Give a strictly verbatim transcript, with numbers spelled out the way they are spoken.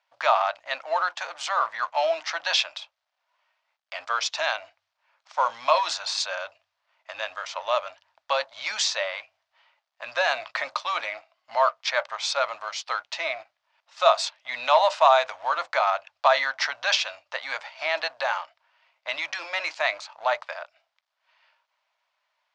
God in order to observe your own traditions. In verse ten, for Moses said, and then verse eleven, but you say, and then concluding, Mark chapter seven, verse thirteen, thus you nullify the word of God by your tradition that you have handed down, and you do many things like that.